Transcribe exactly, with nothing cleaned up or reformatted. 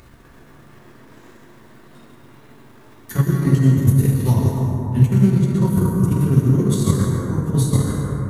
Cover the engine with thick cloth and turn it into cover with either the Roadstar or Polestar.